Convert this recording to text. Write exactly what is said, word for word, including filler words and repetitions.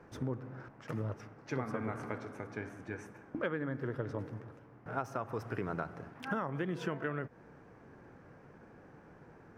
Sunt mult și am donat. Ce v-a îndemnat să faceți acest gest? Evenimentele care s-au întâmplat. Asta a fost prima dată. Ah, am venit și eu împreună